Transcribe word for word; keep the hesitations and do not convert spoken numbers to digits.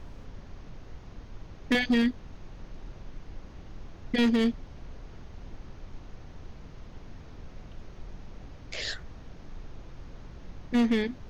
हुँ, हुँ। हुँ, हुँ। हुँ, हुँ।